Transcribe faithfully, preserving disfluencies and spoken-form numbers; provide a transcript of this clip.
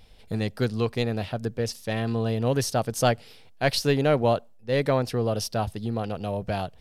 and they're good looking and they have the best family and all this stuff. It's like, actually, you know what? They're going through a lot of stuff that you might not know about.